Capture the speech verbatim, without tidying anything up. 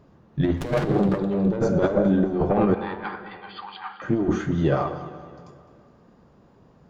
Les quatre compagnons d'Asbad le remmenèrent et ne songèrent plus au fuyard.